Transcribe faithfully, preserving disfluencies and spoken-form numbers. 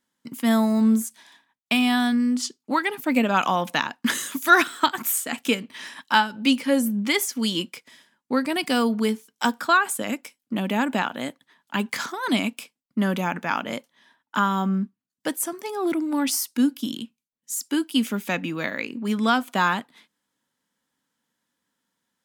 films. And we're going to forget about all of that for a hot second uh, because this week we're going to go with a classic, no doubt about it, iconic, no doubt about it, um, but something a little more spooky, spooky for February. We love that.